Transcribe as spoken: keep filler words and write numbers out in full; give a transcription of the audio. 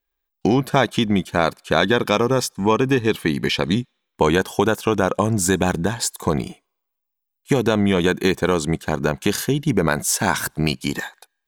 او تأکید می‌کرد که اگر قرار است وارد حرفه‌ای بشوی، باید خودت را در آن زبردست کنی. یادم می‌آید اعتراض می‌کردم که خیلی به من سخت می‌گیرد.